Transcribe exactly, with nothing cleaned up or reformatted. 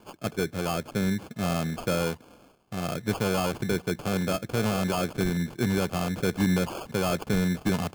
update a lot of things. Um, so uh, this allows us to basically turn, turn around live streams in real time. So if you miss the live streams, you don't have